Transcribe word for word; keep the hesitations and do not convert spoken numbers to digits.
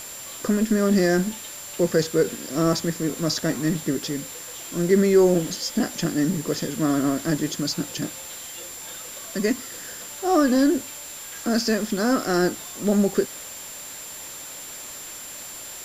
comment to me on here or Facebook and ask me for my Skype name to give it to you. And give me your Snapchat name if you've got it as well, and I'll add you to my Snapchat. Okay? Alright then, that's it for now, and one more quick